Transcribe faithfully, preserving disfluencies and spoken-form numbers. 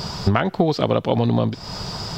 Mankos, aber da brauchen wir nur mal ein bisschen